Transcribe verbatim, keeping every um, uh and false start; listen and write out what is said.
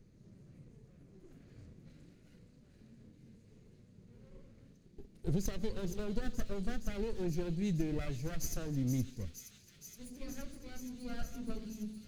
Vous savez, on doit, on va parler aujourd'hui de la joie sans limite.